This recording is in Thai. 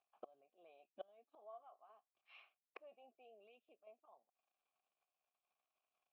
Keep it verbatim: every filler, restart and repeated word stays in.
ตัวเล็ก ๆ เลย เพราะว่าแบบว่า คือจริง ๆ ลี่คิดไว้ สอง